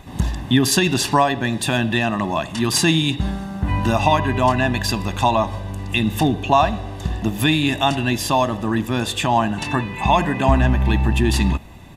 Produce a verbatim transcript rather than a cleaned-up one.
You'll see the spray being turned down and away. You'll see the hydrodynamics of the collar in full play. The V underneath side of the reverse chine hydrodynamically producing